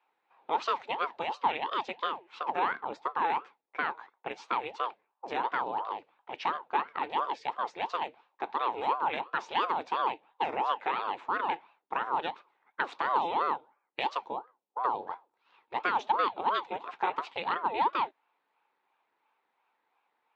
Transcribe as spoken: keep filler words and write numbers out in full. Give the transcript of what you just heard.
Василькнев представил этики, всегда выступает как представитель деонтологии, причем как один из тех мыслителей, которые в наиболее последовательной и радикальной форме проводят автономию, этику нового. Для того, чтобы выдвинуть в кантовские аргументы,